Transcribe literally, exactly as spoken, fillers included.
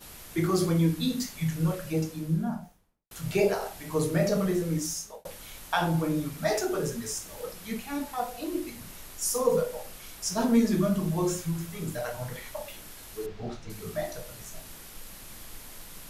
Because when you eat, you do not get enough together because metabolism is slow. And when your metabolism is slow, you can't have anything solvable. So that means you're going to work through things that are going to help you with boosting your metabolism.